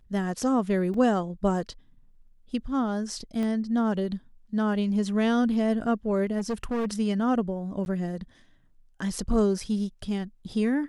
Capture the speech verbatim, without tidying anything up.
That's all very well, but—" He paused and nodded, nodding his round head upward as if towards the inaudible overhead. "I suppose he can't hear?"